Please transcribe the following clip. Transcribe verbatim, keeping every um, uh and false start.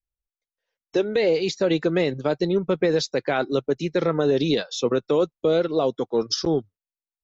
També històricament va tenir un paper destacat la petita ramaderia, sobretot per l'autoconsum.